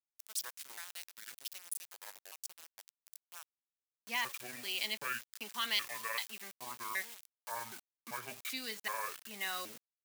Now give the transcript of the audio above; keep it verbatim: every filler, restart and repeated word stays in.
Yeah, absolutely. And if you can comment on that even further, um, my hope too is that, you know,